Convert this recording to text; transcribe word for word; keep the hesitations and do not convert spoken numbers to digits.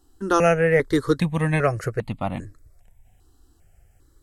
ডলারের একটি ক্ষতিপূরণের অংশ পেতে পারেন।